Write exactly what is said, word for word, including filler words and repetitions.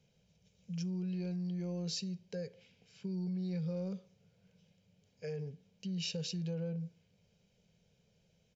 Julian Yeo See Teck, Foo Mee Har and T Sasitharan.